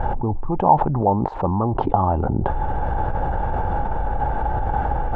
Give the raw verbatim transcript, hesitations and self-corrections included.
We'll put off at once for Monkey Island.